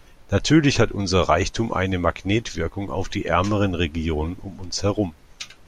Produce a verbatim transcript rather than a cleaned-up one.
Natürlich hat unser Reichtum eine Magnetwirkung auf die ärmeren Regionen um uns herum.